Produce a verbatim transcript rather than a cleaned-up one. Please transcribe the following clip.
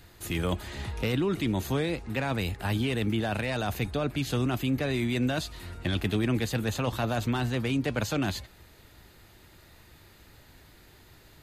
El último fue grave. Ayer en Villarreal afectó al piso de una finca de viviendas en el que tuvieron que ser desalojadas más de veinte personas.